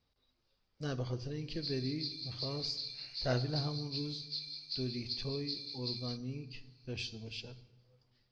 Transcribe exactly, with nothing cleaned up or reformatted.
نه، به خاطر اینکه بری میخواست تحویل همون روز دوریتوی ارگانیک داشته باشد.